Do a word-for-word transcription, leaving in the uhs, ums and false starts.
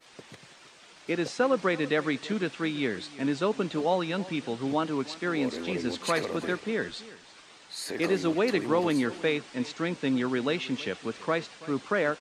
It is celebrated every two to three years and is open to all young people who want to experience Jesus Christ with their peers. It is a way to grow in your faith and strengthen your relationship with Christ through prayer,